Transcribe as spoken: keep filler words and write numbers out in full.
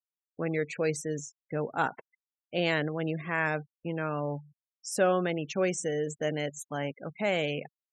when your choices go up. And when you have, you know, so many choices, then it's like, okay,